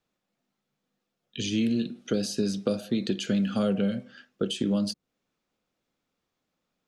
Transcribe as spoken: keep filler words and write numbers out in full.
Gilles presses Buffy to train harder, but she wants